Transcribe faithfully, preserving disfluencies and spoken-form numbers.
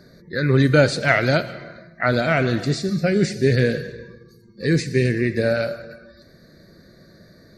لأنه لباس أعلى على أعلى الجسم فيشبه يشبه الرداء.